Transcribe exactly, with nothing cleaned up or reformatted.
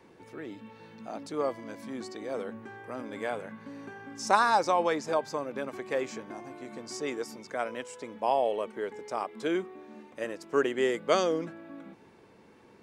Three, uh, two of them have fused together, grown together. Size always helps on identification. I think you can see this one's got an interesting ball up here at the top too, and it's pretty big bone.